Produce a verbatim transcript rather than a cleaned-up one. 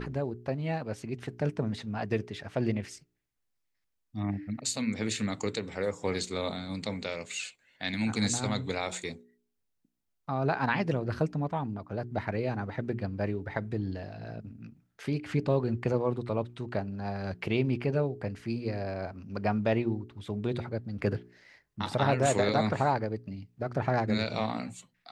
واحدة والتانية، بس جيت في التالتة مش ما قدرتش، قفل لي نفسي. آه، انا اصلا ما بحبش المأكولات البحريه خالص، لا يعني انت ما تعرفش، يعني ممكن السمك انا بالعافيه. اه لا، انا عادي لو دخلت مطعم مأكولات بحرية انا بحب الجمبري وبحب ال في في طاجن كده برضو طلبته، كان آه، كريمي كده، وكان فيه آه، جمبري وصبيته وحاجات من كده. ع- بصراحة ده عارفه ده, ده ده. اكتر حاجة عجبتني، ده اكتر حاجة لا عجبتني. اه عارف.